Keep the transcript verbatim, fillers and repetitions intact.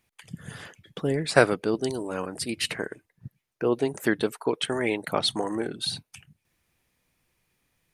Players have a building allowance each turn; building through difficult terrain costs more moves.